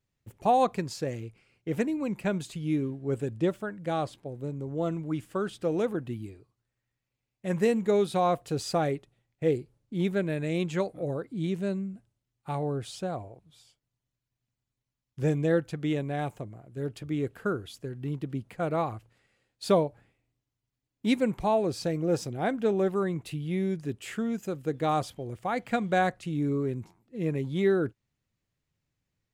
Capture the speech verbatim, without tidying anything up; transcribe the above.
If Paul can say, if anyone comes to you with a different gospel than the one we first delivered to you, and then goes off to cite, hey, even an angel or even ourselves, then they're to be anathema, they're to be accursed, they need to be cut off. So even Paul is saying, listen, I'm delivering to you the truth of the gospel. If I come back to you in, in a year